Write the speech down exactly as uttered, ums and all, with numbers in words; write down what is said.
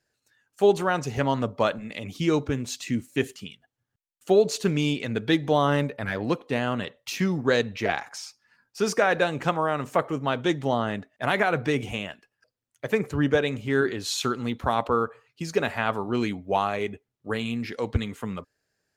Folds around to him on the button, and he opens two fifteen. Folds to me in the big blind, and I look down at two red jacks. So this guy done come around and fucked with my big blind, and I got a big hand. I think three betting here is certainly proper. He's going to have a really wide range opening from the